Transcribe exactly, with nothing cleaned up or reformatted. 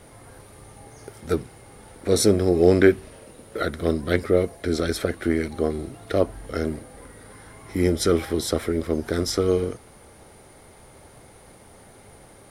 the person who owned it had gone bankrupt, his ice factory had gone top, and he himself was suffering from cancer.